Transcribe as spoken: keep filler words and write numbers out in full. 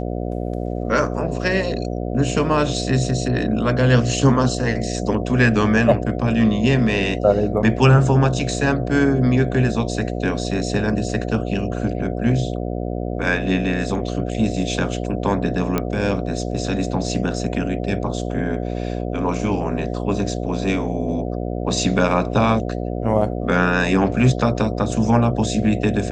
Ben, en vrai, le chômage, c'est, c'est, c'est- la galère du chômage, ça existe dans tous les domaines, on ne peut pas le nier, mais, T'as mais raison. pour l'informatique, c'est un peu mieux que les autres secteurs. C'est, c'est l'un des secteurs qui recrute le plus. Ben, les, les entreprises, ils cherchent tout le temps des développeurs, des spécialistes en cybersécurité parce que de nos jours, on est trop exposé aux, aux cyberattaques. Ouais. Ben, et en plus, tu as souvent la possibilité de